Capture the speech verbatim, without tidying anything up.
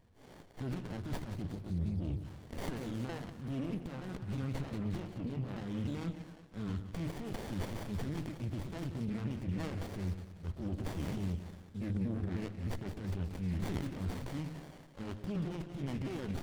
Dedicato stati positivi. Quella divinità direttamente di braille che questi sostanzialmente esistenze completamente diverse da quello che si dedurre rispetto agli altri giapponesi, che dà un'ottima idea